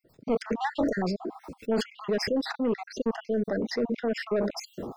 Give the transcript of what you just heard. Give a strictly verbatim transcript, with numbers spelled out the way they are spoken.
我同样认为，investigacions criminals intenten sempre fer-ho